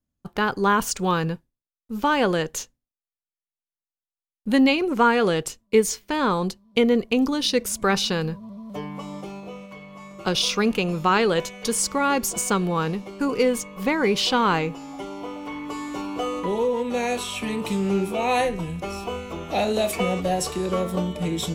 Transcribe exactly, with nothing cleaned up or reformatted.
That last one, violet. The name violet is found in an English expression. A shrinking violet describes someone who is very shy. Oh, my shrinking violets, I left my basket of impatience.